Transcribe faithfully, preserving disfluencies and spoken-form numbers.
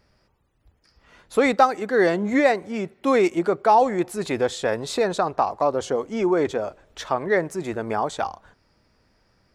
所以，当一个人愿意对一个高于自己的神献上祷告的时候，意味着承认自己的渺小，